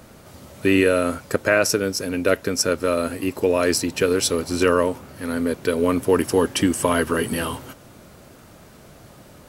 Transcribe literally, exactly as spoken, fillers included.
The uh, capacitance and inductance have uh, equalized each other, so it's zero, and I'm at uh, one forty-four point two five right now.